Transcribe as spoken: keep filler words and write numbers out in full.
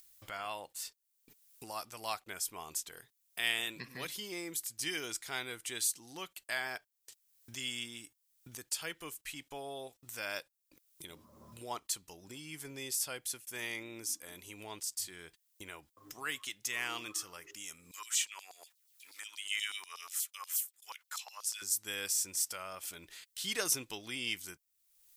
about Lo- the Loch Ness Monster. And mm-hmm. what he aims to do is kind of just look at the the type of people that, you know, want to believe in these types of things, and he wants to, you know, break it down into, like, the emotional milieu of, of what causes this and stuff. And he doesn't believe that